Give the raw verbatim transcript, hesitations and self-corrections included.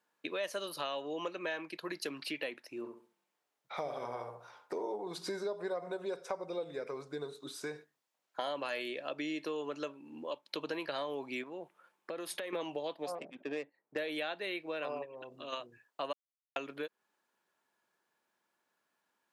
वो ऐसा तो था, वो मतलब मैम की थोड़ी चमची टाइप थी वो। हाँ हाँ हाँ, तो उस चीज का फिर हमने भी अच्छा बदला लिया था उस दिन उससे। हाँ भाई, अभी तो मतलब अब तो पता नहीं कहाँ होगी वो, पर उस टाइम हम बहुत मस्ती करते थे। याद है एक बार हमने